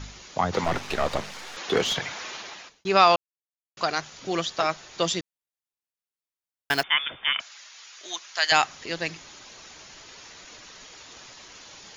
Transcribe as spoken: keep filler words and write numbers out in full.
maitomarkkinoita työssäni. Kiva olla mukana. Kuulostaa tosi uutta ja jotenkin